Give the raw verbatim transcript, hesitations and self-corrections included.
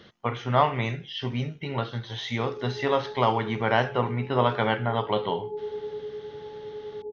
Personalment, sovint tinc la sensació de ser l'esclau alliberat del mite de la caverna de Plató.